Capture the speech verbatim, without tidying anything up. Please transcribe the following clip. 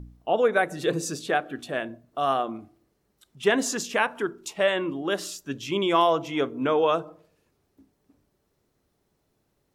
all the way back to Genesis chapter ten. Um, Genesis chapter ten lists the genealogy of Noah